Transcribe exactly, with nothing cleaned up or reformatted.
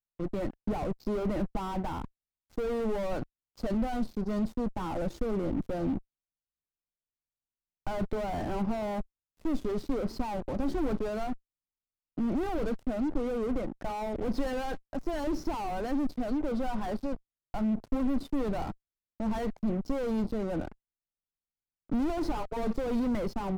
有点咬肌有点发达，所以我前段时间去打了瘦脸针。呃，对，然后确实是有效果，但是我觉得，嗯，因为我的颧骨又有点高，我觉得虽然小了，但是颧骨这还是嗯突出去的，我还是挺介意这个的。你有想过做医美项目